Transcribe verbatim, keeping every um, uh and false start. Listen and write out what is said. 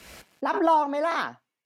รับรองไหมล่ะ